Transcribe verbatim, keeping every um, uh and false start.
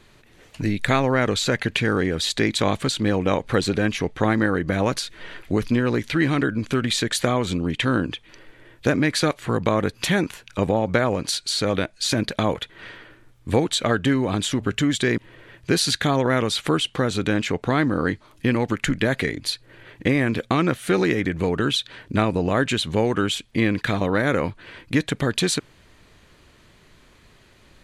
The Colorado Secretary of State's office mailed out presidential primary ballots with nearly three hundred thirty-six thousand returned. That makes up for about a tenth of all ballots sent out. Votes are due on Super Tuesday. This is Colorado's first presidential primary in over two decades. And unaffiliated voters, now the largest voters in Colorado, get to participate.